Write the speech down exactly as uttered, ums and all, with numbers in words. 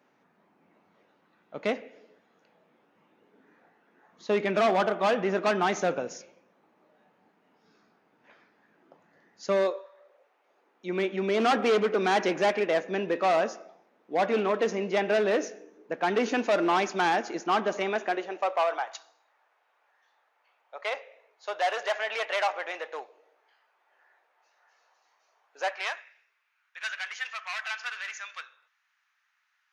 Okay. So you can draw what are called, these are called noise circles. So you may you may not be able to match exactly to F min, because what you'll notice in general is the condition for noise match is not the same as condition for power match. Okay, so there is definitely a trade-off between the two. Is that clear? Because the condition for power transfer is very simple.